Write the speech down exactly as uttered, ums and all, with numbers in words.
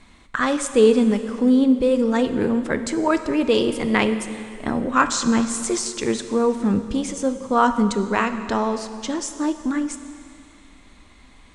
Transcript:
I stayed in the clean, big light room for two or three days and nights and watched my sisters grow from pieces of cloth into rag dolls just like my